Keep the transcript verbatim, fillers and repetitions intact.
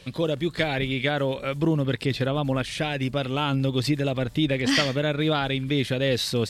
Ancora più carichi, caro Bruno, perché ci eravamo lasciati parlando così della partita che stava per arrivare, invece adesso